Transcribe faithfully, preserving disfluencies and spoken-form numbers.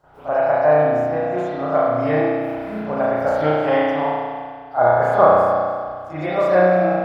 para atacar el incendio, sino también por la afectación que ha hecho a las personas. Si bien no se han